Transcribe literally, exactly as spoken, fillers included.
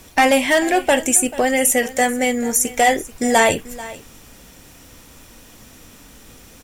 Alejandro participó en el certamen musical "Live!